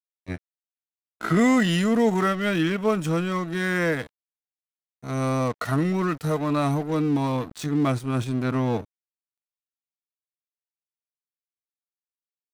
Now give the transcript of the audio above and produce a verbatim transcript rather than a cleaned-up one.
예. 그 이후로 그러면 일본 전역에 어 강물을 타거나 혹은 뭐 지금 말씀하신 대로